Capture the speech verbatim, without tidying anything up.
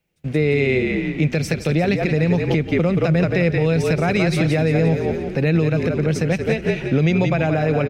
de intersectoriales que tenemos que prontamente poder cerrar, y eso ya debemos tenerlo durante el primer semestre. Lo mismo para la de igualdad.